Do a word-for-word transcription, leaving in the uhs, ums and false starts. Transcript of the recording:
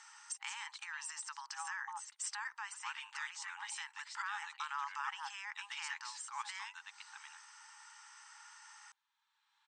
and irresistible desserts. Start by saving thirty-seven percent with Prime on all body care and candles. Then